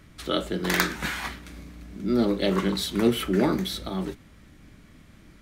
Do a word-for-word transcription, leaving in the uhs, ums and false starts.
stuff in there. No evidence, no swarms of it.